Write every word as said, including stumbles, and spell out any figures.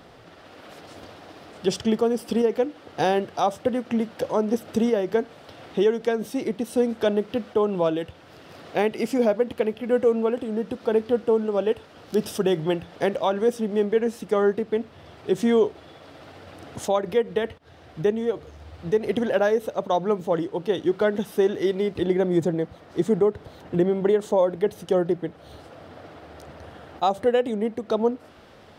just click on this three icon, and after you click on this three icon, here you can see it is showing connected Tone wallet. And if you haven't connected your Tone wallet, you need to connect your Tone wallet with Fragment. And always remember the security pin. If you forget that, then you then it will arise a problem for you. Okay, you can't sell any Telegram username if you don't remember your forget security pin. After that, you need to come on